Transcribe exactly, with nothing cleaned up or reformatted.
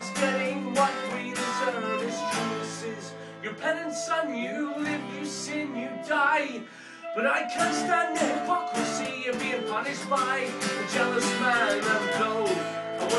Getting what we deserve is true. This is your penance, son. You live, you sin, you die. But I can't stand the hypocrisy of being punished by a jealous man. I'm cold.